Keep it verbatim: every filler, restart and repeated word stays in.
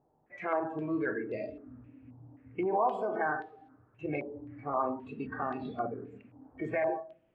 time to move every day. And you also have to make time to be kind to others, because that is